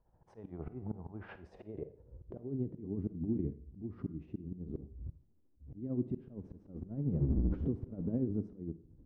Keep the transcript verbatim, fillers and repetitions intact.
Целью жизни в высшей сфере того не тревожит бури, бушующие внизу. Я утешался сознанием, что страдаю за свою